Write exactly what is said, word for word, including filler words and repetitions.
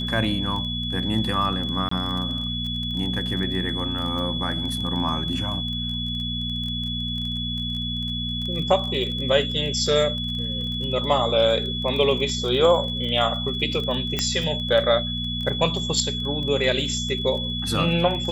carino, per niente male, ma niente a che vedere con uh, Vikings normale, diciamo. Infatti Vikings normale, quando l'ho visto io, mi ha colpito tantissimo per, per quanto fosse crudo, realistico. Esatto. Non